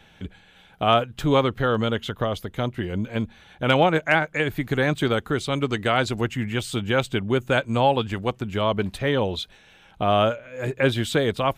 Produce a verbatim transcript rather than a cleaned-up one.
Uh, two other paramedics across the country. And and, and I want to, ask, if you could answer that, Chris, under the guise of what you just suggested, with that knowledge of what the job entails, uh, as you say, it's often